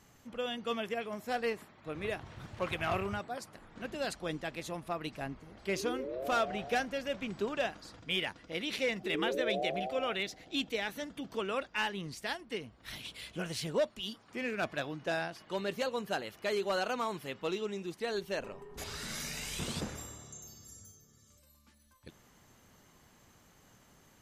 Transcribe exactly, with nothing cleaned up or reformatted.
¿Compro en Comercial González? Pues mira, porque me ahorro una pasta. ¿No te das cuenta que son fabricantes? Que son fabricantes de pinturas. Mira, elige entre más de veinte mil colores y te hacen tu color al instante. Ay, los de Segopi. ¿Tienes unas preguntas? Comercial González, calle Guadarrama once, Polígono Industrial El Cerro.